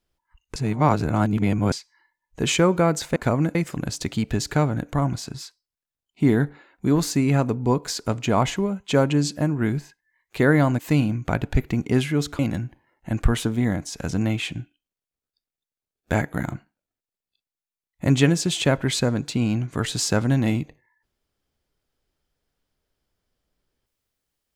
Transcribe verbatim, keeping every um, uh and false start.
that show God's covenant faithfulness to keep his covenant promises. Here, we will see how the books of Joshua, Judges, and Ruth carry on the theme by depicting Israel's Canaan and perseverance as a nation. Background. In Genesis chapter seventeen, verses seven and eight,